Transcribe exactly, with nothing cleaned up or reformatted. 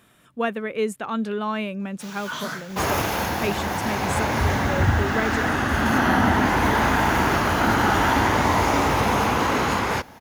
whether it is the underlying mental health problems that patients may be suffering with already.